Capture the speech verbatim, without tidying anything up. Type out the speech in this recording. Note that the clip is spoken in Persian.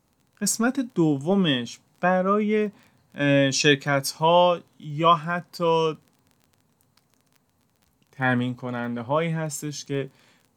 قسمت دومش برای شرکت‌ها یا حتی تامین کننده هایی هستش که